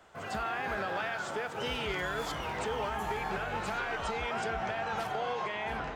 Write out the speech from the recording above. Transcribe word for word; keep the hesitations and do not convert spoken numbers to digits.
Time in the last fifty years, two unbeaten, untied teams have met in a bowl game.